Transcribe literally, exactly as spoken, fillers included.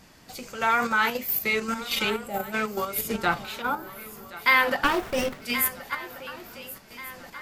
particular, my favorite shape ever was seduction, and I think this